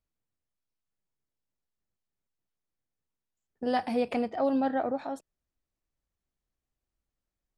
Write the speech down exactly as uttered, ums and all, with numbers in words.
لا، هي كانت اول مره اروح اصلا.